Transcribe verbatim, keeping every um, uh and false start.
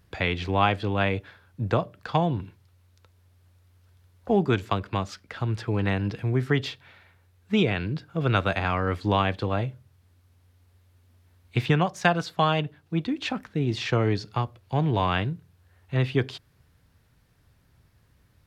page live delay dot com. All good funk must come to an end, and we've reached the end of another hour of Live Delay. If you're not satisfied, we do chuck these shows up online, and if you're